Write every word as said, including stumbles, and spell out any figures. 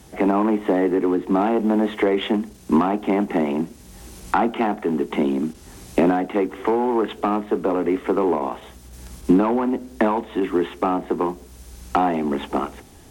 I can only say that it was my administration, my campaign. I captained the team, and I take full responsibility for the loss. No one else is responsible. I am responsible.